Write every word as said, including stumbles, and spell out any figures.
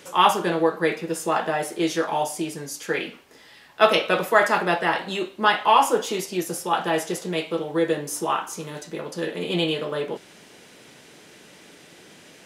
Also going to work great through the slot dies is your All Seasons tree. Okay, but before I talk about that, you might also choose to use the slot dies just to make little ribbon slots, you know, to be able to, in any of the labels.